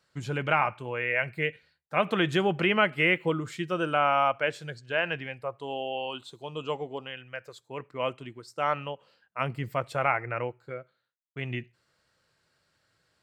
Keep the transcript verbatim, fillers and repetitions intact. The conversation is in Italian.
più celebrato, e anche tra l'altro leggevo prima che con l'uscita della patch Next Gen è diventato il secondo gioco con il metascore più alto di quest'anno, anche in faccia a Ragnarok, quindi